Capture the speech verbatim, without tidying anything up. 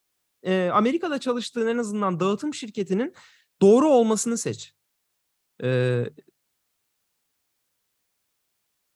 e, Amerika'da çalıştığın en azından dağıtım şirketinin doğru olmasını seç. E,